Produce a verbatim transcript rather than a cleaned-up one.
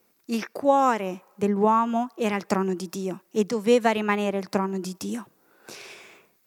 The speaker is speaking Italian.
Il cuore dell'uomo era il trono di Dio e doveva rimanere il trono di Dio.